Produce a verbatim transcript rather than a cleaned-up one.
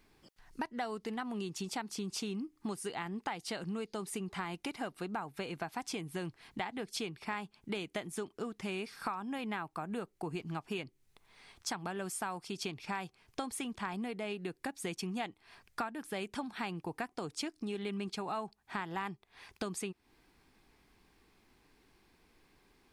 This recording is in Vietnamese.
Bắt đầu từ năm một nghìn chín trăm chín mươi chín, một dự án tài trợ nuôi tôm sinh thái kết hợp với bảo vệ và phát triển rừng đã được triển khai để tận dụng ưu thế khó nơi nào có được của huyện Ngọc Hiển. Chẳng bao lâu sau khi triển khai, tôm sinh thái nơi đây được cấp giấy chứng nhận, có được giấy thông hành của các tổ chức như Liên minh châu Âu, Hà Lan. Tôm sinh